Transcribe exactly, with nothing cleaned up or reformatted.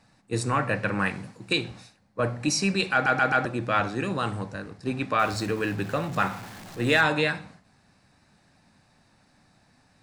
is not determined. Okay, but किसी भी अदाद की पावर जीरो वन होता है तो थ्री की power zero will become one. तो ये आ गया.